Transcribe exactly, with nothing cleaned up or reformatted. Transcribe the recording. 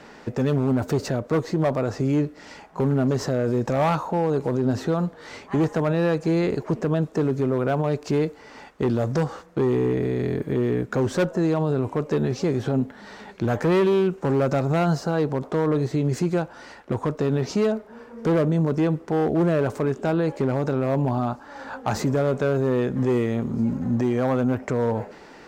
Tenemos una fecha próxima para seguir con una mesa de trabajo, de coordinación, y de esta manera que justamente lo que logramos es que eh, las dos eh, eh, causantes, digamos, de los cortes de energía, que son la C R E L por la tardanza y por todo lo que significa los cortes de energía, pero al mismo tiempo una de las forestales, que las otras las vamos a, a citar a través de, de, de, digamos, de nuestro